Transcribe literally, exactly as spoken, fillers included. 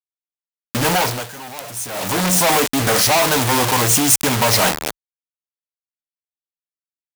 Не можна керуватися вимислами і державним великоросійським бажанням.